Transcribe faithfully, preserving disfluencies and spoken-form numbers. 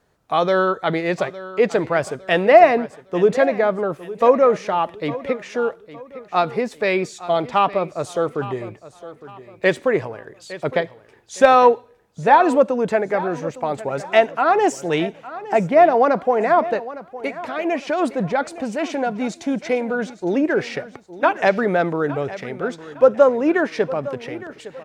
Other, I mean, it's like, it's impressive. And then the lieutenant governor photoshopped a picture of his face on top of a surfer dude. It's pretty hilarious, okay? So that is what the lieutenant governor's response was. And honestly, again, I want to point out that it kind of shows the juxtaposition of these two chambers' leadership. Not every member in both chambers, but the leadership of the chambers.